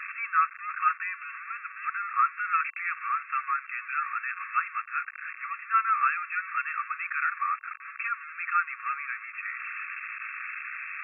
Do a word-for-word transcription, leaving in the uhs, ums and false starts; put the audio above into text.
યોજનાના આયોજન અને અમલીકરણમાં મુખ્ય ભૂમિકા નિભાવી રહી છે.